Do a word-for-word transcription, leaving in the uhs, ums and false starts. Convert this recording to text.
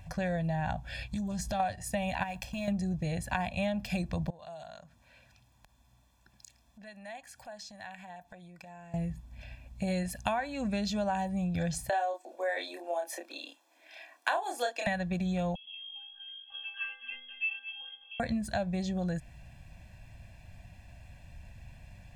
clearer now. You will start saying, I can do this. I am capable of. The next question I have for you guys is, are you visualizing yourself where you want to be? I was looking at a video, importance of visualization.